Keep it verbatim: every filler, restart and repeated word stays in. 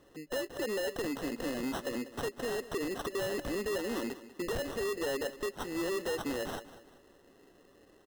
That's another constant. TikTok, Instagram, and beyond. That's it, I got to see your business.